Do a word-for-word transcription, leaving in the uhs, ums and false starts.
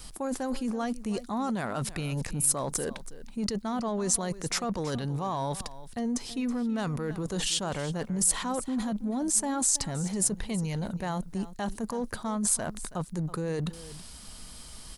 For though he liked the honor of being consulted, he did not always like the trouble it involved, and he remembered with a shudder that Miss Houghton had once asked him his opinion about the ethical concept of the good.